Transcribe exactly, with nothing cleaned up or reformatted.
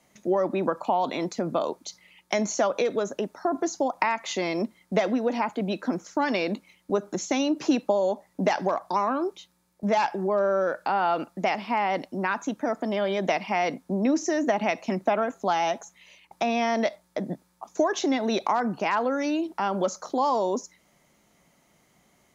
before we were called in to vote. And so it was a purposeful action that we would have to be confronted with the same people that were armed, that were um, that had Nazi paraphernalia, that had nooses, that had Confederate flags. And fortunately, our gallery um, was closed